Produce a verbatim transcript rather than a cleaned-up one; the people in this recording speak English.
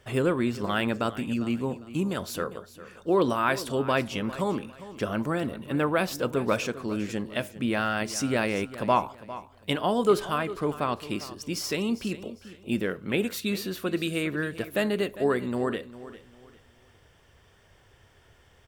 Hillary's lying about the illegal email server, or lies told by Jim Comey, John Brennan, and the rest of the Russia collusion, F B I, C I A cabal. In all of those high-profile cases, these same people either made excuses for the behavior, defended it, or ignored it.